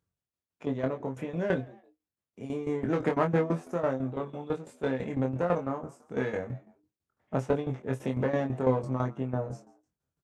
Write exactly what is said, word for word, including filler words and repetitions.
que ya no confía en él. Y lo que más le gusta en todo el mundo es este, inventar, ¿no? Este, hacer in- este, inventos, máquinas.